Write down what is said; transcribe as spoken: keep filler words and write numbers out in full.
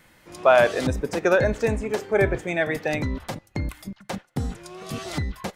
But in this particular instance, you just put it between everything.